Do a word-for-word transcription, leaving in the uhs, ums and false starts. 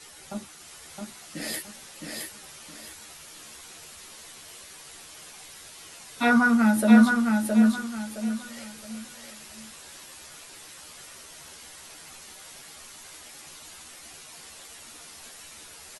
हाँ हाँ हाँ समझ हाँ हाँ समझ हाँ समझ